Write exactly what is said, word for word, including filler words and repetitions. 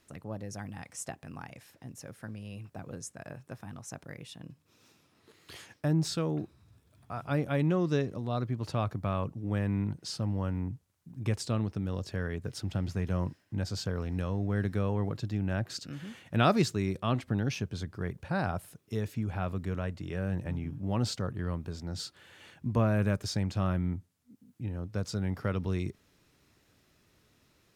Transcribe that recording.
like, what is our next step in life? And so for me, that was the the final separation. And so I, I know that a lot of people talk about when someone gets done with the military that sometimes they don't necessarily know where to go or what to do next. Mm-hmm. And obviously, entrepreneurship is a great path if you have a good idea and, and you want to start your own business. But at the same time, you know, that's an incredibly